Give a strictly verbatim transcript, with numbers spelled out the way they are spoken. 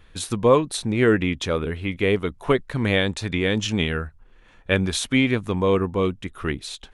As the boats neared each other, he gave a quick command to the engineer, and the speed of the motorboat decreased.